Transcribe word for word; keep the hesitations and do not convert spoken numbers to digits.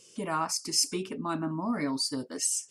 get asked to speak at my memorial service.